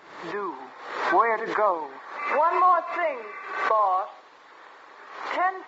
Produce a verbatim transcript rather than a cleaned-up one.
do, where to go. One more thing, boss. Ten